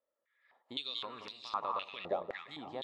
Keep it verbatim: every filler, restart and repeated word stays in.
一个横行霸道的混账，一天